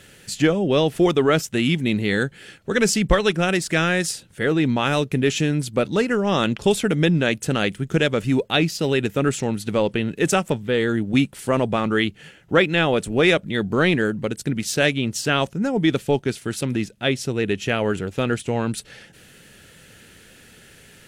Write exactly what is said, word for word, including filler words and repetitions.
Joe, well, for the rest of the evening here, we're going to see partly cloudy skies, fairly mild conditions, but later on, closer to midnight tonight, we could have a few isolated thunderstorms developing. It's off a very weak frontal boundary. Right now, it's way up near Brainerd, but it's going to be sagging south, and that will be the focus for some of these isolated showers or thunderstorms.